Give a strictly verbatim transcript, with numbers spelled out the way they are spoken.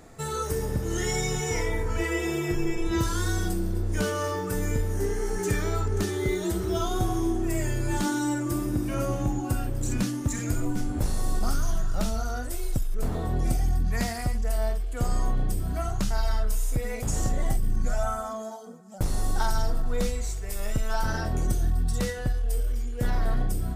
wish that I could tell you that